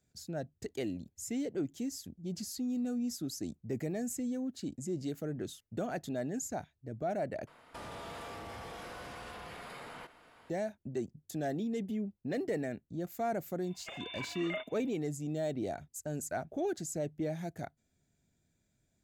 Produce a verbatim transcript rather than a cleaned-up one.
suna ta ƙyalli. Sai ya ɗauke su ya ji sun yi nauyi sosai. Daga nan sai ya wuce zai jefar da su don a tunaninsa dabara da Da, da tunani na biyu nan da nan ya fara farin ciki ashe ƙwai ne na zinariya tsantsa kowace safiya haka.